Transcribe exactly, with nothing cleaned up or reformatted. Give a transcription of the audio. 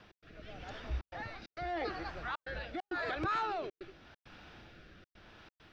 ¡Calmado!